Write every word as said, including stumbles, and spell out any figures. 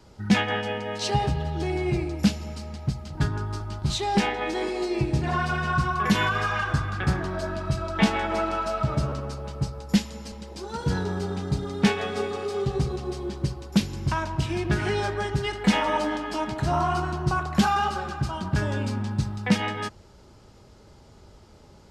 Gently, gently now. Ooh, I keep hearing you calling, my calling, my calling, my name.